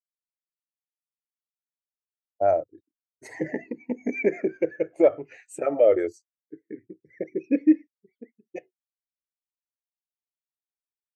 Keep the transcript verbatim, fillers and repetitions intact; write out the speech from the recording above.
Ha. Tamam, sen bağırıyorsun.